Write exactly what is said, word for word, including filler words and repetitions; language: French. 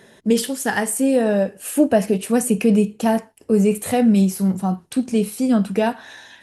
Mais je trouve ça assez euh, fou parce que tu vois, c'est que des cas aux extrêmes, mais ils sont, enfin, toutes les filles en tout cas.